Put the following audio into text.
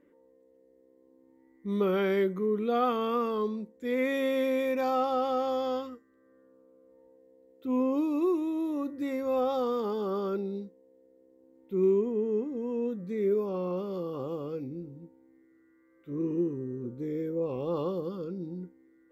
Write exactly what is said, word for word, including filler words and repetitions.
मैं गुलाम तेरा तू दीवान तू दीवान तू दीवान